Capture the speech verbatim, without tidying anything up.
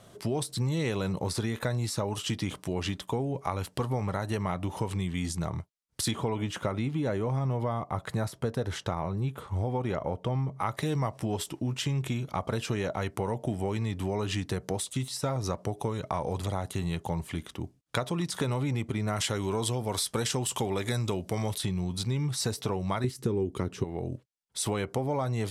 Pôst nie je len o zriekaní sa určitých pôžitkov, ale v prvom rade má duchovný význam. Psychologička Lívia Johanová a kňaz Peter Štálnik hovoria o tom, aké má pôst účinky a prečo je aj po roku vojny dôležité postiť sa za pokoj a odvrátenie konfliktu. Katolícke noviny prinášajú rozhovor s prešovskou legendou pomoci núdznym, sestrou Maristelou Kačovou. Svoje povolanie v